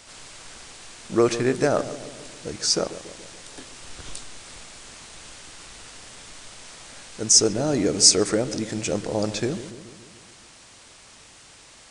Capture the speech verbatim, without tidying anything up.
Rotate it down, like so. And so now you have a surf ramp that you can jump onto.